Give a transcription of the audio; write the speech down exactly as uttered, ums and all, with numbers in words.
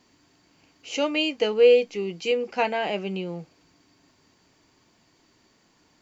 Show Me The Way to Gymkhana Avenue